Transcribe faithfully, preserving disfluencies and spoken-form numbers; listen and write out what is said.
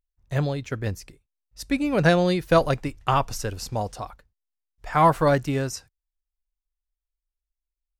Emily Trubinsky. Speaking with Emily felt like the opposite of small talk. Powerful ideas,